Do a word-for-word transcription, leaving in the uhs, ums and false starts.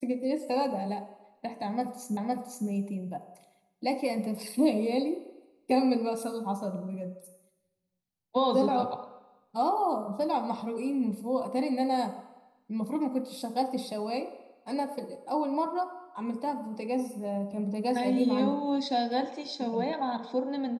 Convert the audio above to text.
كنت لسه وضع لا، رحت عملت عملت صينيتين بقى. لكن انت تخيلي، كمل بقى اللي حصل بجد. باظوا طلعوا طبعا. اه طلعوا محروقين من فوق. اتاري ان انا المفروض ما كنتش شغلت الشوايه. انا في اول مره عملتها في بوتاجاز، كان بوتاجاز قديم عندي. ايوه، شغلتي الشوايه مع الفرن من